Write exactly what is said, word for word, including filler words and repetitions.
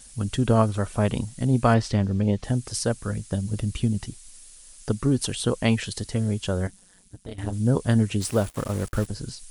when two dogs are fighting, any bystander may attempt to separate them with impunity. The brutes are so anxious to tear each other that they have no energies left for other purposes.